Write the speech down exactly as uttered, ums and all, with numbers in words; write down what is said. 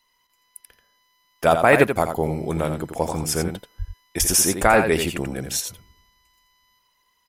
Da beide Packungen unangebrochen sind, ist es egal, welche du nimmst.